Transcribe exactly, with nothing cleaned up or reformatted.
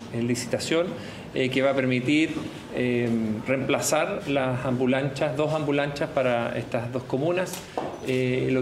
en licitación eh, que va a permitir eh, reemplazar las ambulanchas, dos ambulanchas para estas dos comunas. Eh, lo